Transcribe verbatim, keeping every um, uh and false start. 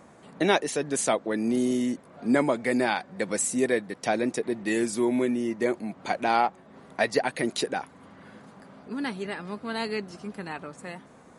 Ina isar da saƙonni na magana da basirar da talenta ɗin da ya zo mini don in faɗa a ji akan kiɗa. Muna hira amma kuma na ga jikinka na rausaya.